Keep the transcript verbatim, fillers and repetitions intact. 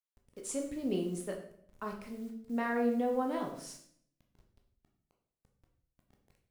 It simply means that I can marry no one else.